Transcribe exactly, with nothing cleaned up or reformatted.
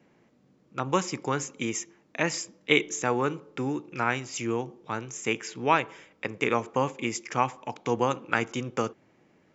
number sequence is S eight seven two nine zero one six Y and date of birth is twelve October nineteen thirty